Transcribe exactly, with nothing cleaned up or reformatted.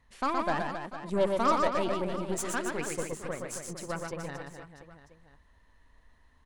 Father, your father ate when he was hungry, said the prince, interrupting her.